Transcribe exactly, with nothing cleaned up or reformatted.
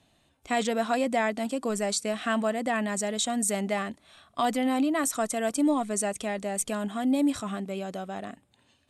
تجربه‌های دردناک گذشته همواره در نظرشان زنده‌اند. آدرنالین از خاطراتی محافظت کرده است که آنها نمی‌خواهند به یاد آورند.